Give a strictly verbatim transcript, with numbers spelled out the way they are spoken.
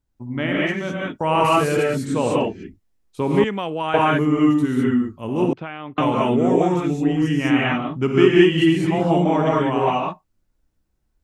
management, process, consulting. So me and my wife moved to a little town called New Orleans, Louisiana, the Big Easy, home of Mardi Gras.